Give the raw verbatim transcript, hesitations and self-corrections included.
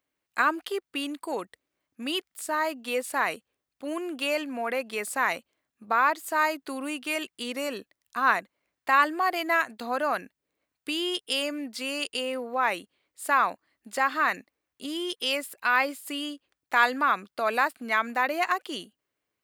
ᱟᱢ ᱠᱤ pin code ᱢᱤᱫ ᱥᱟᱭ ᱜᱮᱥᱟᱭ ᱯᱩᱱ ᱜᱮᱞ ᱢᱚᱬᱮ ᱜᱮᱥᱟᱭ ᱵᱟᱨ ᱥᱟᱭ ᱛᱩᱨᱩᱭ ᱜᱮᱞ ᱤᱨᱟᱹᱞ ᱟᱨ ᱛᱟᱞᱢᱟ ᱨᱮᱱᱟᱜ ᱫᱷᱚᱨᱚᱱ ᱯᱤ ᱮᱢ ᱡᱮ ᱮ ᱳᱣᱟᱭ ᱥᱟᱶ ᱡᱟᱦᱟᱱ ᱤ ᱮᱥ ᱟᱭ ᱥᱤ ᱛᱟᱞᱢᱟᱢ ᱛᱚᱞᱟᱥ ᱧᱟᱢ ᱫᱟᱲᱮᱭᱟᱜᱼᱟ ᱠᱤ ?